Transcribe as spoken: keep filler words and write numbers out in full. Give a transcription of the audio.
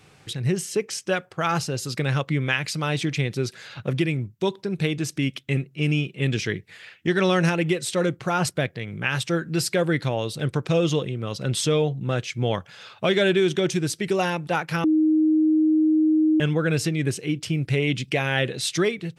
And his six-step process is going to help you maximize your chances of getting booked and paid to speak in any industry. You're going to learn how to get started prospecting, master discovery calls and proposal emails, and so much more. All you got to do is go to the speaker lab dot com and we're going to send you this eighteen page guide straight